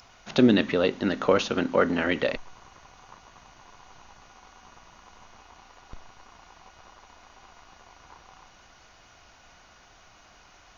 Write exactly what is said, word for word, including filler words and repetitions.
to manipulate in the course of an ordinary day.